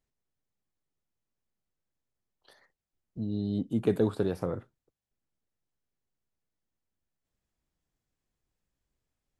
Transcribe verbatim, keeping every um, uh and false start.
¿Y, y qué te gustaría saber?